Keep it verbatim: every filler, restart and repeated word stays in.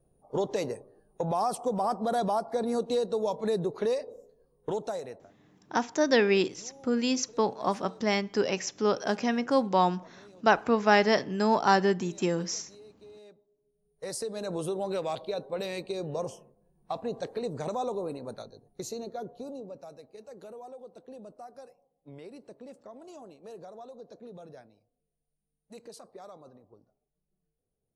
रोते जाए। और बांस को बात बनाए बात करनी होती है तो वो अपने दुखड़े रोता ही रहता है। After the raids, police spoke of a plan to explode a chemical bomb, but provided no other details. ऐसे मैंने बुजुर्गों के वाकयात पढ़े हैं कि बरस अपनी तकलीफ घर वालों को भी नहीं बताते थे। किसी ने कहा क्यों नहीं बताते? कहता घर वालों को तकलीफ बताकर मेरी तकलीफ कम नहीं होनी, मेरे घर वालों की तकलीफ बढ़ जानी है। ये कैसा प्यारा मदनी फूल था।